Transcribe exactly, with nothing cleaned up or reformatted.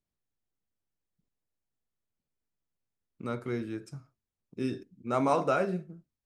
Não acredito. E na maldade?